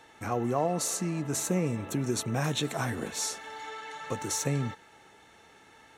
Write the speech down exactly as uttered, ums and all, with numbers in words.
how we all see the same through this magic iris, but the same